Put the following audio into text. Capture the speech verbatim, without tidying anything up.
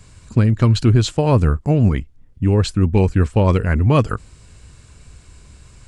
claim comes to his father only, yours through both your father and mother.